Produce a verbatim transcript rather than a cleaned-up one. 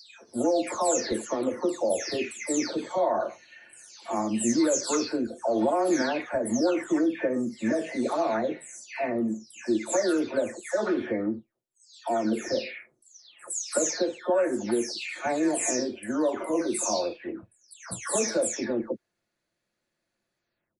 world politics on the football pitch in Qatar. Um, the U S versus Iran match had more to it than met the eye, and the players left everything on the pitch. Let's get started with China and its zero COVID policy. Protests against